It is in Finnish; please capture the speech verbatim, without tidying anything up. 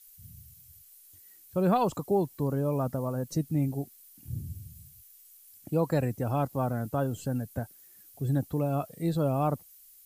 se oli hauska kulttuuri jollain tavalla, että sitten niinku Jokerit ja Hardware tajus sen, että kun sinne tulee isoja art,